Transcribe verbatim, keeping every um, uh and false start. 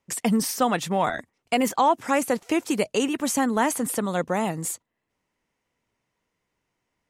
and so much more. And is all priced at fifty to eighty percent less than similar brands.